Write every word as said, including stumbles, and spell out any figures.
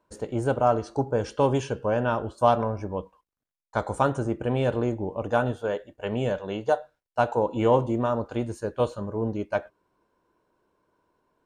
ste izabrali skupe što više poena u stvarnom životu. Kako Fantasy Premier ligu organizuje i Premier liga, tako i ovdje imamo trideset osam rundi takmičenja.